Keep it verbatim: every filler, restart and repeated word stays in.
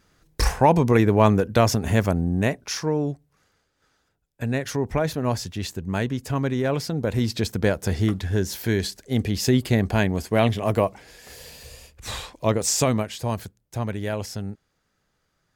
probably the one that doesn't have a natural a natural replacement. I suggested maybe Tamati Ellison, but he's just about to head his first N P C campaign with Wellington. I got I got so much time for Tamati Ellison.